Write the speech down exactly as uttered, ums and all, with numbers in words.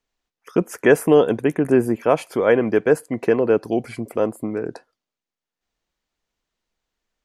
Fritz Gessner entwickelte sich rasch zu einem der besten Kenner der tropischen Pflanzenwelt.